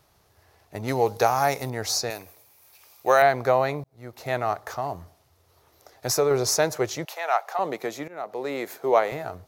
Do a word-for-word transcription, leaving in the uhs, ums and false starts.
And you will die in your sin. Where I am going, you cannot come. And so there's a sense which you cannot come because you do not believe who I am.